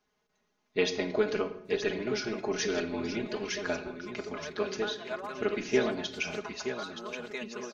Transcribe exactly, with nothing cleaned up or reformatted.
Este encuentro determinó su incursión en el movimiento musical, que por entonces propiciaban estos artistas.